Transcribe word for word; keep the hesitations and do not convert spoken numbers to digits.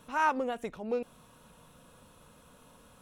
ภาพมึงอะสิทธิ์ของมึง